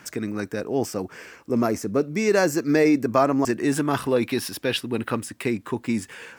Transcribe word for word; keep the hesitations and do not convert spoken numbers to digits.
It's getting like that also, Lamaisa. But be it as it may, the bottom line is it is a machlokes, especially when it comes to cake, cookies,